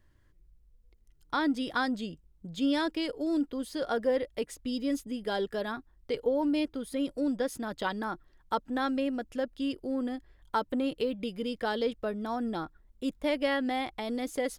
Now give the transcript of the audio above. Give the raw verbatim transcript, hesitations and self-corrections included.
हांजी हांजी जि'यां के हून तुस अगर एक्सपीरियंस दी गल्ल करां ते ओह् में तुसें ई हून दस्सना चाह्न्नां अपना में मतलब कि हून अपने एह् डिग्री कालेज पढ़ना होन्नां इत्थै गै में ऐन्नऐस्सऐस्स